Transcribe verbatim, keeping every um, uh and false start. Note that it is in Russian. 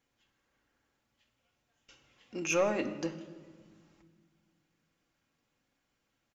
джой д